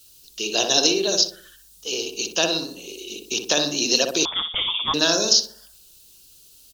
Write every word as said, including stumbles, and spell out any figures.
de ganaderas eh, están, eh, están y de la pesca,